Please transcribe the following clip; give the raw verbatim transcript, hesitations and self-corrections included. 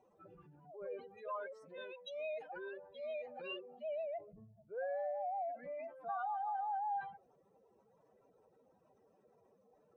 When the arch hooky, hooky, hooky, baby talk.